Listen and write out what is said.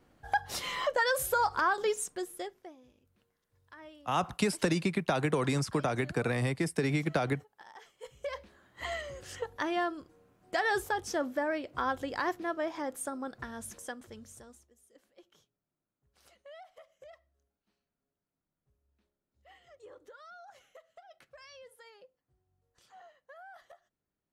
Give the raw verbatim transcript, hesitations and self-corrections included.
That is so oddly specific. I... आप किस तरीके की टारगेट ऑडियंस को टारगेट कर रहे हैं? किस तरीके की target? I am. That is such a very oddly. I've never had someone ask something so specific. You do? Crazy.